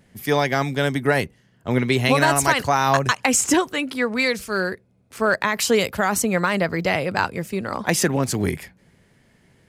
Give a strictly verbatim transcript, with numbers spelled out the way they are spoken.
feel like I'm going to be great. I'm going to be hanging well, out on my fine. cloud. I, I still think you're weird for for actually it crossing your mind every day about your funeral. I said once a week.